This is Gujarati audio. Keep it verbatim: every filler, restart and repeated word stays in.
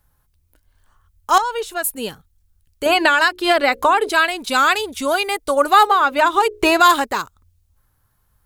અવિશ્વસનીય! તે નાણાકીય રેકોર્ડ જાણે જાણી જોઈને તોડવામાં આવ્યા હોય તેવા હતા!